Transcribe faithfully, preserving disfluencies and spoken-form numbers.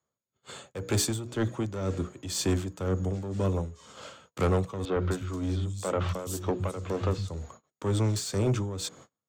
É preciso ter cuidado e se evitar bomba ou balão, para não causar prejuízo para a fábrica ou para a plantação, pois um incêndio ou